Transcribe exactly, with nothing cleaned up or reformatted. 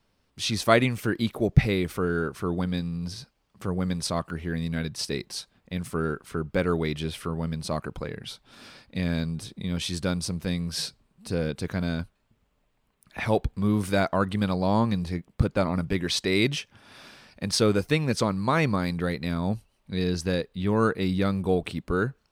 she's fighting for equal pay for, for women's for women's soccer here in the United States, and for, for better wages for women soccer players. And, you know, she's done some things to, to kind of help move that argument along and to put that on a bigger stage. And so the thing that's on my mind right now is that you're a young goalkeeper